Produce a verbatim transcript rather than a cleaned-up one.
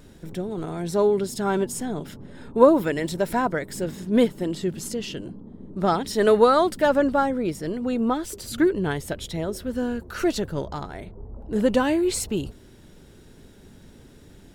of dawn are as old as time itself, woven into the fabrics of myth and superstition. But in a world governed by reason, we must scrutinize such tales with a critical eye. The diaries speak